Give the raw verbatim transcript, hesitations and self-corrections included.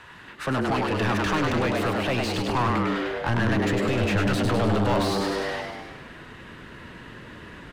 From the point to have time to wait for a place to park, an electric wheelchair doesn't go on the bus.